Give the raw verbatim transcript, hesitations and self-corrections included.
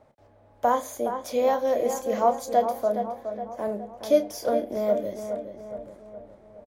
Basseterre ist die Hauptstadt von Saint Kitts und Nevis.